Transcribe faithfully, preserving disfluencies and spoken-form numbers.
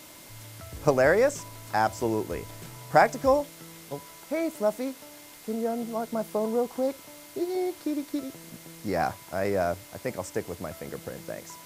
Hilarious? Absolutely. Practical? Oh, hey Fluffy, can you unlock my phone real quick? Kitty, kitty. Yeah, I, uh, I think I'll stick with my fingerprint, thanks.